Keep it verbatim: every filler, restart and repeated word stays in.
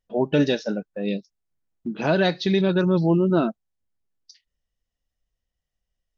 Hotel जैसा लगता है यार। घर एक्चुअली में अगर मैं बोलूँ ना,